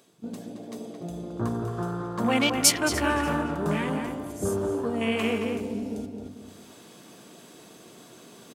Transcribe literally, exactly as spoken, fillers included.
When it took our breaths away.